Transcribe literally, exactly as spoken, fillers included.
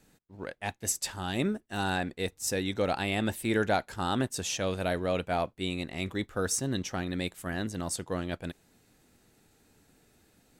at this time. Um, it's uh, you go to I am a theater dot com. It's a show that I wrote about being an angry person and trying to make friends, and also growing up in